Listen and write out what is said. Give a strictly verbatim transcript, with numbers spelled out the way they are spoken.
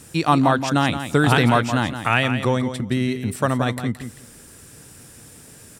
On March ninth, Thursday, March ninth. I am going to be in front of my computer.